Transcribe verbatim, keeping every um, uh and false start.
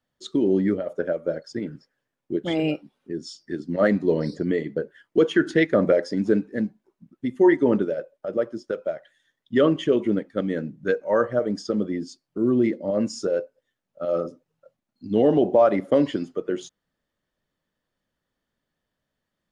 school, you have to have vaccines, which right. uh, is is mind-blowing to me. But what's your take on vaccines? And and before you go into that, I'd like to step back. Young children that come in that are having some of these early onset uh, normal body functions, but there's